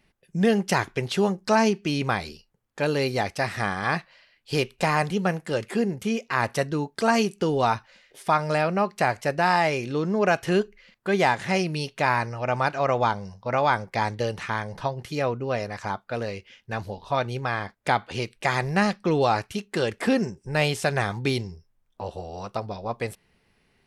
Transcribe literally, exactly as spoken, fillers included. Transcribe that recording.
เนื่องจากเป็นช่วงใกล้ปีใหม่ก็เลยอยากจะหาเหตุการณ์ที่มันเกิดขึ้นที่อาจจะดูใกล้ตัวฟังแล้วนอกจากจะได้ลุ้นระทึกก็อยากให้มีการระมัดระวังระหว่างการเดินทางท่องเที่ยวด้วยนะครับก็เลยนำหัวข้อนี้มากับเหตุการณ์น่ากลัวที่เกิดขึ้นในสนามบินโอ้โหต้องบอกว่าเป็น